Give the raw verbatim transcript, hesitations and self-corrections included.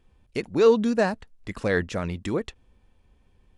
"It will do that," declared Johnny Dooit.